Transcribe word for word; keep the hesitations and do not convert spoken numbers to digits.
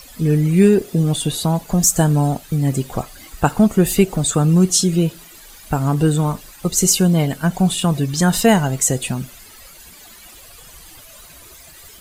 le lieu où on se sent constamment inadéquat. Par contre, le fait qu'on soit motivé par un besoin obsessionnel, inconscient de bien faire avec Saturne,